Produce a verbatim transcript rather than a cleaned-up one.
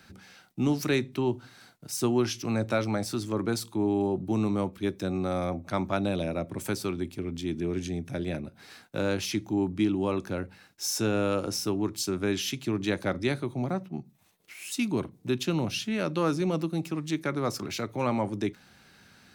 Nu vrei tu să urci un etaj mai sus. Vorbesc cu bunul meu prieten Campanella, era profesor de chirurgie de origine italiană, și cu Bill Walker, să, să urci să vezi și chirurgia cardiacă, cum arată. Sigur, de ce nu? Și a doua zi mă duc în chirurgie cardiovasculară și acolo am avut de